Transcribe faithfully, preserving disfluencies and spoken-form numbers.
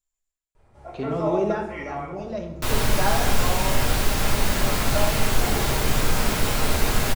Que no duela la muela infectada.